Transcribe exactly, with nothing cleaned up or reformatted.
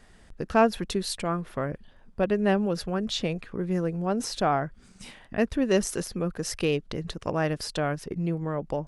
The clouds were too strong for it, but in them was one chink revealing one star, and through this the smoke escaped into the light of stars innumerable.